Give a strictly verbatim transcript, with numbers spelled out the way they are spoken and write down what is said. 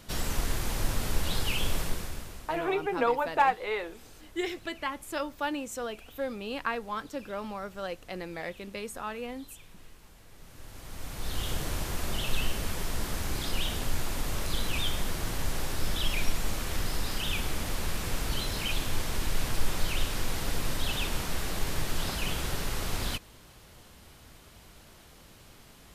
I don't even know what that is. Yeah, but that's so funny. So, like, for me, I want to grow more of, like, an American-based audience.